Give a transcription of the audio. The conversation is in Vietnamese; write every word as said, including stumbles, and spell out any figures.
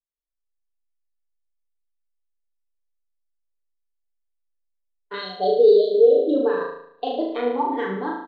À vậy thì nếu như mà em thích ăn món hầm á